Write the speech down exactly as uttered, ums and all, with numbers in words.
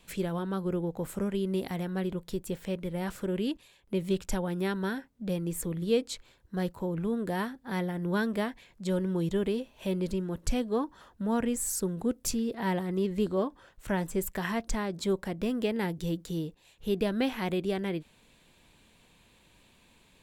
Mũbira wa magũrũ gũkũ bũrũri-inĩ arĩa marirũkĩtie bendera ya bũrũri nĩ Victor Wanyama, Dennis Oliech, Michael Olunga, Alan Wanga, John Muiruri, Henry Motego, Morris Sunguti, Alan Thigo, Francis Kahata, Joe Kadenge na angĩ aingĩ. Hĩndĩ ya meharĩria na